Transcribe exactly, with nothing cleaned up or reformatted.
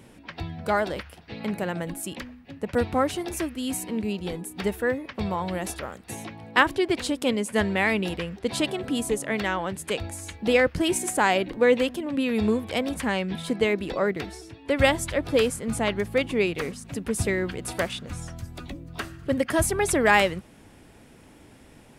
garlic, and calamansi. The proportions of these ingredients differ among restaurants. After the chicken is done marinating, the chicken pieces are now on sticks. They are placed aside where they can be removed anytime should there be orders. The rest are placed inside refrigerators to preserve its freshness. When the customers arrive,